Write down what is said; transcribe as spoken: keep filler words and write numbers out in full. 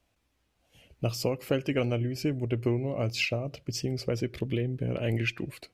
Nach sorgfältiger Analyse wurde Bruno als Schad- beziehungsweise Problembär eingestuft.